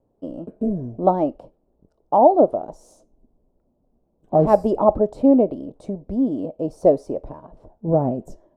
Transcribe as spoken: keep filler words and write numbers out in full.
like all of us Our have the opportunity to be a sociopath. Right.